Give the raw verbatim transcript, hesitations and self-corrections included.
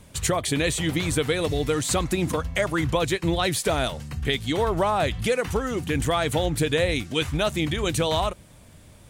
Trucks and S U Vs available, there's something for every budget and lifestyle. Pick your ride, get approved, and drive home today with nothing due until auto.